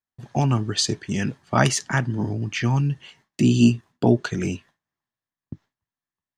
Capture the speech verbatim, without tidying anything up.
Honor recipient Vice Admiral John D. Bulkeley.